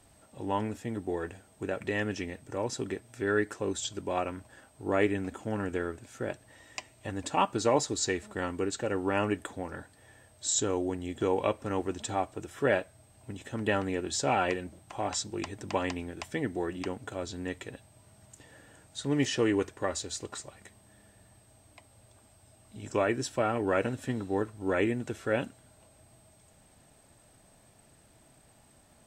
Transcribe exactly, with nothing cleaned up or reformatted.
along the fingerboard without damaging it, but also get very close to the bottom, right in the corner there of the fret. And the top is also safe ground, but it's got a rounded corner. So when you go up and over the top of the fret, when you come down the other side and possibly hit the binding or the fingerboard, you don't cause a nick in it. So let me show you what the process looks like. You glide this file right on the fingerboard, right into the fret.